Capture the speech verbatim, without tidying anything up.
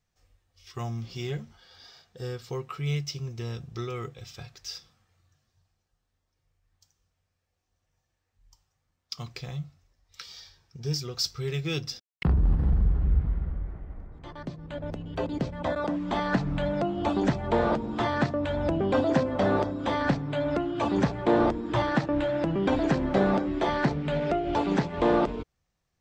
from here uh, for creating the blur effect. Okay, this looks pretty good.